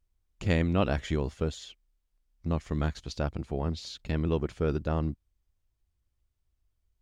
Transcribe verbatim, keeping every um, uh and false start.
came not actually all first, not from Max Verstappen for once, came a little bit further down